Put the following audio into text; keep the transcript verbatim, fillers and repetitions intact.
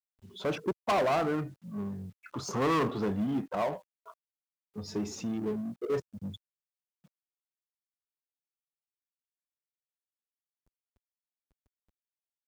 só escuto falar, né? Tipo, Santos ali e tal. Não sei se é interessante.